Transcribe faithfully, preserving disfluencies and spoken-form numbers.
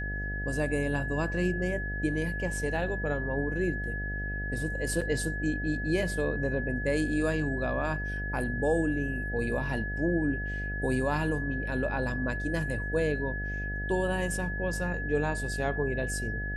O sea que de las dos a tres y media tienes que hacer algo para no aburrirte. Eso, eso, eso, y, y, y eso, de repente ahí ibas y jugabas al bowling, o ibas al pool, o ibas a, los, a, lo- a las máquinas de juego. Todas esas cosas yo las asociaba con ir al cine.